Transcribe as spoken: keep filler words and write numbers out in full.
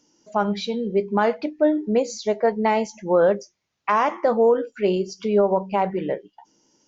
function with multiple misrecognized words, add the whole phrase to your vocabulary.